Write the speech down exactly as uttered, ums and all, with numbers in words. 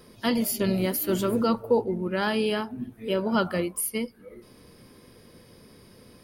Alisson yasoje avuga ko uburaya yabuhagaritse.